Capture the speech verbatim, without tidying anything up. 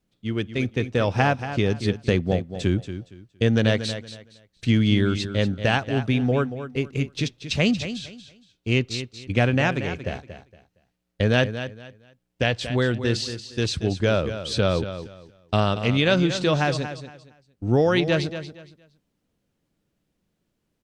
You would think that they'll have kids if they want to in the next few years, and that will be more, it, it just changes. It's, you got to navigate that. And that that's where this this will go. So, um, and you know who still hasn't? Rory doesn't.